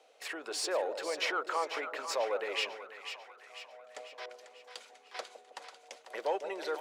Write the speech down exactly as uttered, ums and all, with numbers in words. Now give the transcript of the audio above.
through the sill to ensure concrete consolidation. If openings are